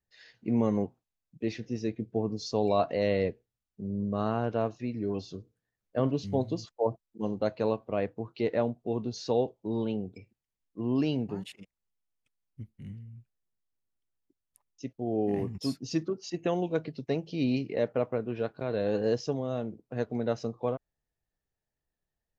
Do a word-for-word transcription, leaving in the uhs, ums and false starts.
E, mano, deixa eu te dizer que o pôr do sol lá é maravilhoso. É um dos pontos Hum, fortes, mano, daquela praia, porque é um pôr do sol lindo. Lindo. imagina. Uhum. É Tipo, tu- isso. se tu se tem um lugar que tu tem que ir, é pra Praia do Jacaré. Essa é uma recomendação de coração.